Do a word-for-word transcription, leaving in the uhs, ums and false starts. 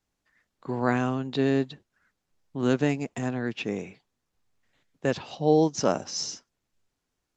grounded, living energy that holds us